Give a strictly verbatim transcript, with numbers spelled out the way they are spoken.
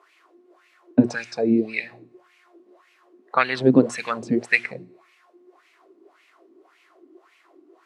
अच्छा अच्छा, ये है। कॉलेज में कौन से कॉन्सर्ट्स देखे?